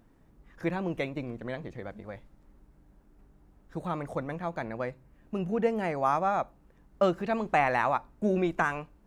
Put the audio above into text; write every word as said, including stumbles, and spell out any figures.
คือถ้ามึงเก่งจริงมึงจะไม่นั่งเฉยๆแบบนี้เว้ยคือความเป็นคนแม่งเท่ากันนะเว้ยมึงพูดได้ไงวะว่าเออคือถ้ามึงแปลแล้วอ่ะกูมีตังค์